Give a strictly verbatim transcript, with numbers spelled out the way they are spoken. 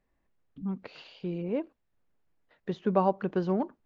Okay. Bist du überhaupt eine Person?